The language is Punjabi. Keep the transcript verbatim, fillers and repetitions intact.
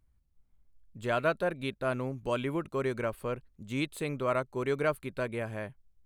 ਜ਼ਿਆਦਾਤਰ ਗੀਤਾਂ ਨੂੰ ਬਾਲੀਵੁੱਡ ਕੋਰੀਓਗ੍ਰਾਫਰ ਜੀਤ ਸਿੰਘ ਦੁਆਰਾ ਕੋਰੀਓਗ੍ਰਾਫ ਕੀਤਾ ਗਿਆ ਹੈ।